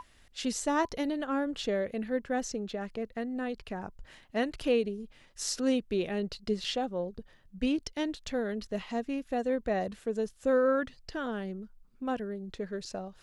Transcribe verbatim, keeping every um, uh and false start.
She sat in an armchair in her dressing jacket and nightcap, and Katy, sleepy and disheveled, beat and turned the heavy feather bed for the third time, muttering to herself.